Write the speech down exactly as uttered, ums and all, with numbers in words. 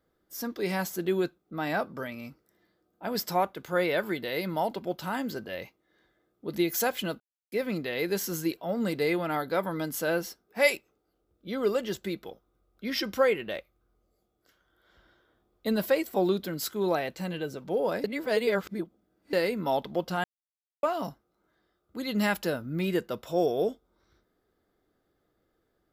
It simply has to do with my upbringing. I was taught to pray every day, multiple times a day. With the exception of Thanksgiving Day, this is the only day when our government says, "Hey, you religious people, you should pray today." In the faithful Lutheran school I attended as a boy, you're ready every day, multiple times as well. We didn't have to meet at the pole.